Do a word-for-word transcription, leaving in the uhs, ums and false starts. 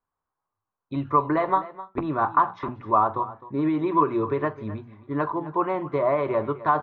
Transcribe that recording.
Il problema veniva accentuato nei velivoli operativi della componente aerea dotata